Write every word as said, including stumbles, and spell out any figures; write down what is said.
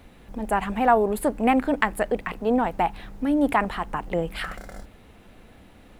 มันจะทำให้เรารู้สึกแน่นขึ้นอาจจะอึดอัดนิดหน่อยแต่ไม่มีการผ่าตัดเลยค่ะ